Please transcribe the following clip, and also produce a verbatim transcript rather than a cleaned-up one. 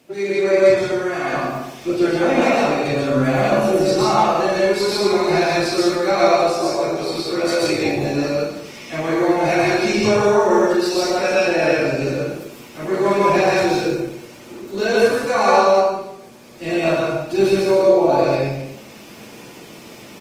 We can be ready to turn around. But there's no way we can turn around. If it's not, then we're still going to have to serve God, just like this was the rest of the people did. And we're going to have to keep our word, just like that dad did. And we're going to have to live for God in a difficult way.